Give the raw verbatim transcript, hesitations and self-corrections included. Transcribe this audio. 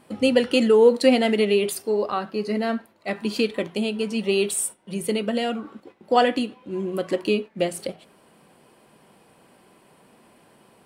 उतनी बल्कि लोग जो है ना मेरे रेट्स को आके जो है ना अप्रिशिएट करते हैं कि जी रेट्स रीज़नेबल है और क्वालिटी मतलब कि बेस्ट है।